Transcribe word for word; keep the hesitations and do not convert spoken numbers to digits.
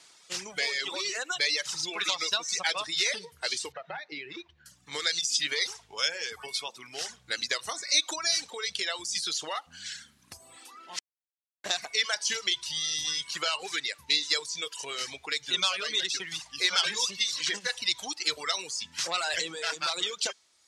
nouveaux ben, qui oui, reviennent. Ben, il y a toujours le, le petit Adrien avec son papa, Eric, mon ami Sylvain. Ouais, bonsoir tout le monde. L'ami d'enfance. Et Colin, Colin qui est là aussi ce soir. Et Mathieu, mais qui, qui va revenir. Mais il y a aussi notre, euh, mon collègue de... Et Mario, mais il est chez lui. Et Mario, qui, j'espère qu'il écoute, et Roland aussi. Voilà, et, et Mario qui a